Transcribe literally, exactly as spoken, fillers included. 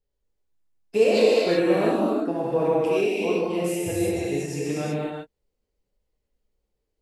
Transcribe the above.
¿Qué? Perdón, ¿como por qué? Hoy es tres, es decir que no hay.